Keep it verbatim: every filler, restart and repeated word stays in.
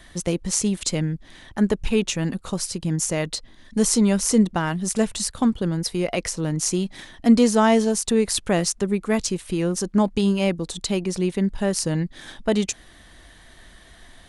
as they perceived him, and the patron, accosting him, said, "The Signor Sindbad has left his compliments for your Excellency, and desires us to express the regret he feels at not being able to take his leave in person, but he